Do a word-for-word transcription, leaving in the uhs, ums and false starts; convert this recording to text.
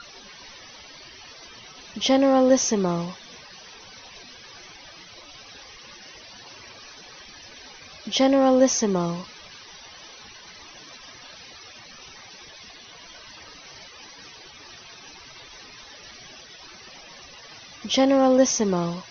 Generalissimo, Generalissimo, Generalissimo.